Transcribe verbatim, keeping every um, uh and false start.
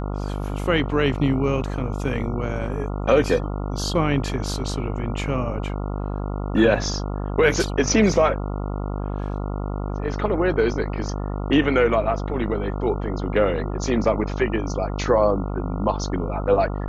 It's a very Brave New World kind of thing where it, okay. the scientists are sort of in charge. Yes. Well, it's, it seems like it's kind of weird though, isn't it? Because even though like that's probably where they thought things were going, it seems like with figures like Trump and Musk and all that, they're like,